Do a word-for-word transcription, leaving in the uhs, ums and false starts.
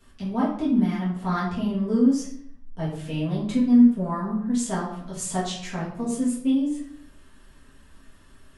And what did Madame Fontaine lose by failing to inform herself of such trifles as these?